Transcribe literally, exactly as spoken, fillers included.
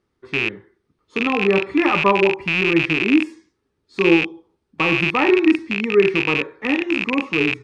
here. So now we are clear about what P E ratio is. So by dividing this P E ratio by the earnings growth rate,